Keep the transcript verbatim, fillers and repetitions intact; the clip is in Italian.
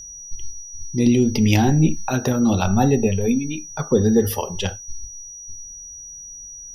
Negli ultimi anni alternò la maglia del Rimini a quella del Foggia.